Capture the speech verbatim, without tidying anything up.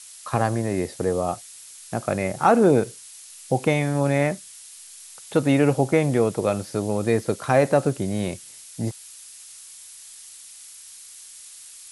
絡みで、それは。なんかね、ある保険をね、ちょっといろいろ保険料とかの都合で、それ変えたときに、